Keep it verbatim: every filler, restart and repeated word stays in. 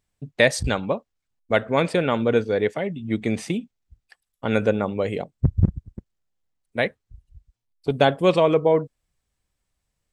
test number. But once your number is verified, you can see another number here, right? So that was all about